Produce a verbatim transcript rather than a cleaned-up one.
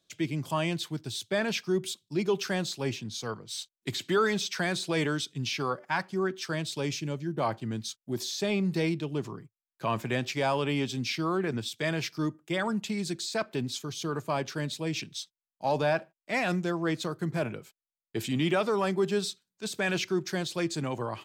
speaking clients with the Spanish Group's legal translation service. Experienced translators ensure accurate translation of your documents with same-day delivery. Confidentiality is ensured, and the Spanish Group guarantees acceptance for certified translations. All that, and their rates are competitive. If you need other languages, the Spanish Group translates in over one